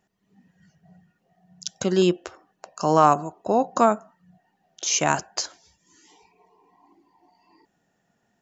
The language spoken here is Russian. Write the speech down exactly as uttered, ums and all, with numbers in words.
клип клава кока чат